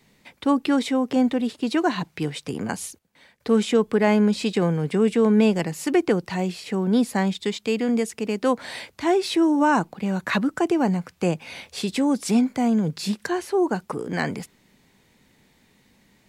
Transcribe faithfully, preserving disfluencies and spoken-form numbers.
東京証券取引所が発表しています。東証プライム市場の上場銘柄すべてを対象に算出しているんですけれど、対象はこれは株価ではなくて市場全体の時価総額なんです。